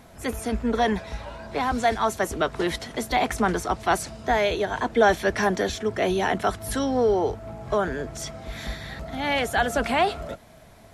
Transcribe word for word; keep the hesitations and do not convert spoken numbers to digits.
Sitzt hinten drin. Wir haben seinen Ausweis überprüft. Ist der Ex-Mann des Opfers. Da er ihre Abläufe kannte, schlug er hier einfach zu. Und... Hey, ist alles okay?